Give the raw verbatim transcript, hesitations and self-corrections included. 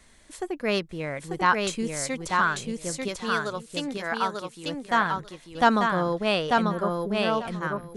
For the gray beard, For without tooths or tongue, you'll give me a little finger, I'll give you a thumb. Thumb will go away, thumb will go away, and